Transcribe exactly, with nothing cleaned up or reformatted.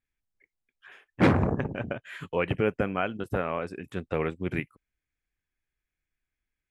Oye, pero tan mal, no está, no, es- el chontaduro es muy rico.